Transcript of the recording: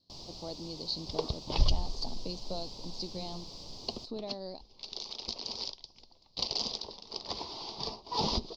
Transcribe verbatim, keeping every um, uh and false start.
Record the Musicians Retro Podcast on Facebook, Instagram, Twitter.